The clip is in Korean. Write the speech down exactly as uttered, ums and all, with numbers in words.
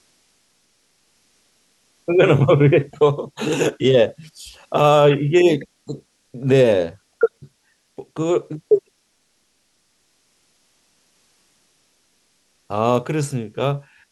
그거는 모르겠고. 예. 아, 이게, 그- 네. 그, 아, 그렇습니까?